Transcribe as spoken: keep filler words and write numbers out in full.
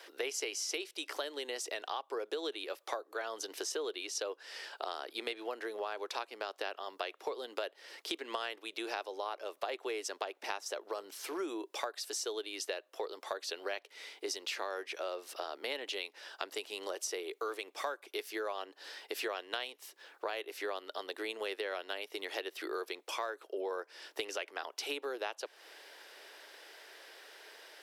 they say safety, cleanliness, and operability of park grounds and facilities. So uh, you may be wondering why we're talking about that on Bike Portland, but keep in mind we do have a lot of bikeways and bike paths that run through parks facilities that Portland Parks and Rec is in charge of uh, managing. I'm thinking, let's say, Irving Park. If you're on if you're on ninth, right? If you're on on the Greenway there on ninth and you're headed through Irving Park, or things like Mount Tabor, that's a